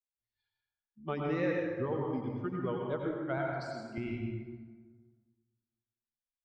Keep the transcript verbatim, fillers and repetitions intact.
My dad drove me to pretty well every practice and game